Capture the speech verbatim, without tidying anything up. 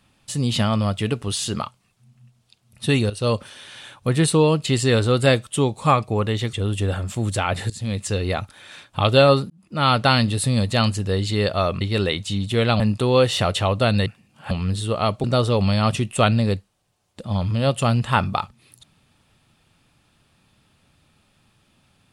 是你想要的吗？绝对不是嘛。所以有时候我就说，其实有时候在做跨国的一些求助觉得很复杂，就是因为这样。好的，那当然就是因为有这样子的一些呃一些累积，就会让很多小桥段的，我们是说啊，不到时候我们要去钻那个，哦，我们要钻探吧。